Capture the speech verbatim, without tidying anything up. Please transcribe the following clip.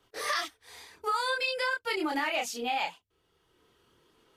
はっ！ウォーミングアップにもなりゃしねえ。